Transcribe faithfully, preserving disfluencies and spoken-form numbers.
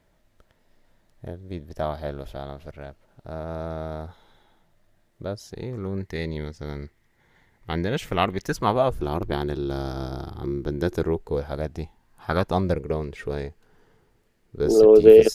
البيت بتاعه حلو فعلا في الراب. آه بس ايه لون تاني مثلا؟ ما عندناش في العربي. تسمع بقى في العربي عن ال عن بندات الروك والحاجات دي، حاجات اندر جراوند شويه، بس اللي هو بتيجي في زي الس...